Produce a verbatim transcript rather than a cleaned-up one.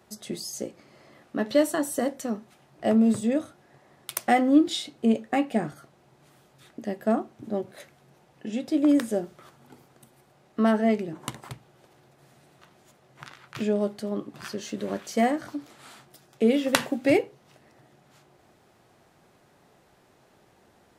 astuce. Ma pièce à sept, elle mesure un inch et un quart. D'accord? Donc, j'utilise ma règle. Je retourne parce que je suis droitière. Et je vais couper